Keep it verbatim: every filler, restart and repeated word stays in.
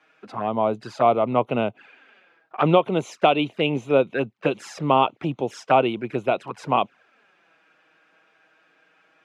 the time. I decided I'm not gonna I'm not gonna study things that that, that smart people study, because that's what smart